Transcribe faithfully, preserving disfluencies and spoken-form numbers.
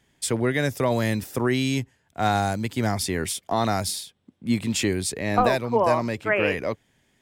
So we're going to throw in three uh, Mickey Mouse ears on us. You can choose, and oh, that'll cool. that'll make it great. great. Okay.